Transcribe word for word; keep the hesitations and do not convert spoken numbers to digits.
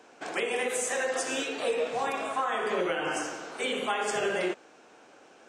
Weighing at seventy-eight point five kilograms. He fights out of the